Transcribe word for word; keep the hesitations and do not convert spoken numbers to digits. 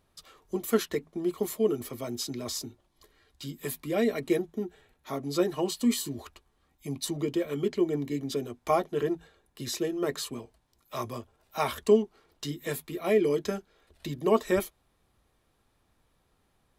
und versteckten Mikrofonen verwanzen lassen. Die F B I-Agenten haben sein Haus durchsucht, im Zuge der Ermittlungen gegen seine Partnerin Ghislaine Maxwell. Aber Achtung, die F B I-Leute did not have